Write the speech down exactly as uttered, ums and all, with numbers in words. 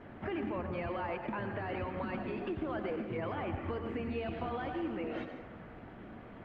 Калифорния Лайт, Онтарио Маки и Филадельфия Лайт по цене половины.